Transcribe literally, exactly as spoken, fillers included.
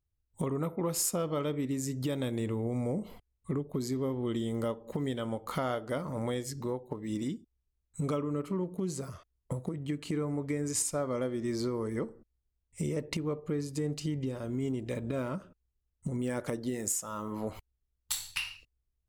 Olunaku lwa Ssaabalabirizi Janani Luwumu lukuzibwa buli nga kkumi na mukaaga omwezi gw'okubiri, nga luno tulukuza okujjukira omugenzi Ssaabalabirizi oyo eyattibwa Pulezidenti Idi Amin Dada mu myaka gy'ensanvu.